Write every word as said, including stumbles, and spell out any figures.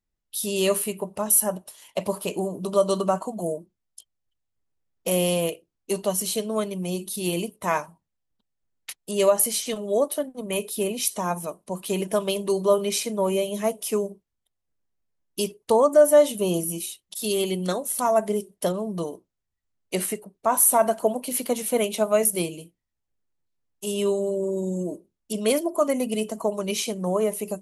que eu fico passada. É porque o dublador do Bakugou, é, eu tô assistindo um anime que ele tá. E eu assisti um outro anime que ele estava, porque ele também dubla o Nishinoya em Haikyuu. E todas as vezes que ele não fala gritando, eu fico passada como que fica diferente a voz dele. E o e mesmo quando ele grita como Nishinoya, fica